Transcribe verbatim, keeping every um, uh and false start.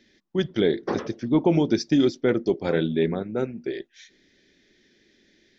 Whitfield testificó como testigo experto para el demandante.